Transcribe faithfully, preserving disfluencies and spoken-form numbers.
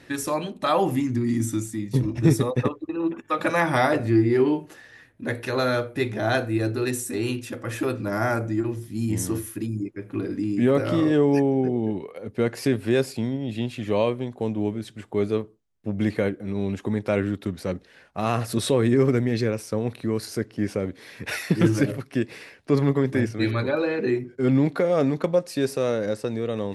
O pessoal não tá ouvindo isso, assim, tipo, o pessoal tá ouvindo o que toca na rádio, e eu, naquela pegada, e adolescente, apaixonado, e eu vi, Sim. sofria com aquilo ali e Pior que tal. eu. Pior que você vê assim, gente jovem, quando ouve esse tipo de coisa, publica no- nos comentários do YouTube, sabe? Ah, sou só eu da minha geração que ouço isso aqui, sabe? Eu não sei Exato. por quê. Todo mundo comenta Mas isso, tem mas uma tipo, galera aí. eu nunca, nunca bati essa, essa neura, não.